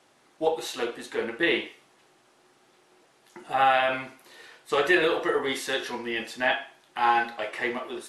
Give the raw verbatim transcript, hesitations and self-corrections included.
what the slope is going to be. Um, so I did a little bit of research on the internet and I came up with